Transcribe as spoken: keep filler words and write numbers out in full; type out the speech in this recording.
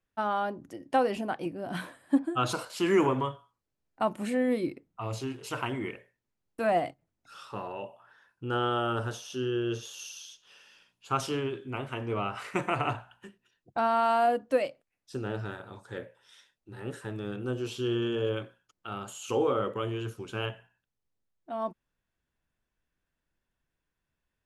啊，这到底是哪一个？啊、是是日文吗？啊，不是日语。啊、是是韩语。对。好，那他是他是南韩对吧？啊，对。是南韩，OK。南韩呢，那就是啊、首尔，不然就是釜山。啊，